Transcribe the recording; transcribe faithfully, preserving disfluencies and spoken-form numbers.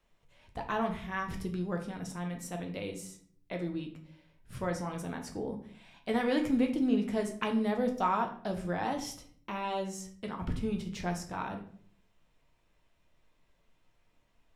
that I don't have to be working on assignments seven days every week for as long as I'm at school. And that really convicted me because I never thought of rest as an opportunity to trust God.